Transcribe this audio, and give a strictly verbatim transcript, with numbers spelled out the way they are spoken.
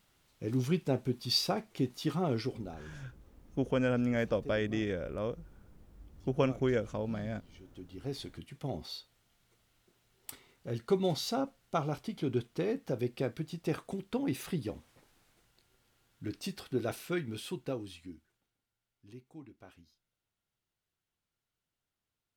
Elle ouvrit un petit sac et tira un journal. ครูควรจะทำยังไงต่อไปดีอ่ะแล้วครูควรคุยกับเขาไหมอ่ะ Je te dirai ce que tu penses. Elle commença par l'article de tête avec un petit air content et friand. Le titre de la feuille me sauta aux yeux. L'écho de Paris.